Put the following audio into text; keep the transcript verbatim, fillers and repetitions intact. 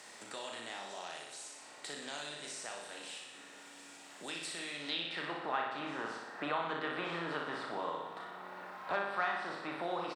God in our lives, to know this salvation. We too need to look like Jesus beyond the divisions of this world. Pope Francis, before he